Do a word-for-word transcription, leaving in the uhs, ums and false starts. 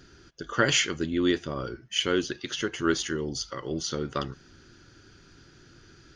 The crash of the U F O shows that extraterrestrials are also vulnerable.